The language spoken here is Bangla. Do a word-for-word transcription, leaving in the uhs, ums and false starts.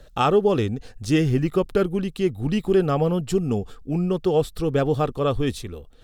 আরও বলেন যে, হেলিকপ্টারগুলিকে গুলি করে নামানোর জন্য উন্নত অস্ত্র ব্যবহার করা হয়েছিল।